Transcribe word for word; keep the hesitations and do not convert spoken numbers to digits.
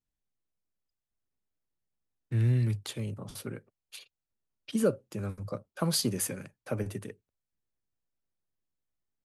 うん、めっちゃいいな、それ。ピザってなんか楽しいですよね。食べてて。